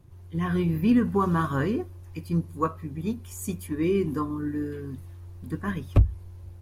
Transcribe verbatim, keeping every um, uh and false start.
La rue Villebois-Mareuil est une voie publique située dans le de Paris.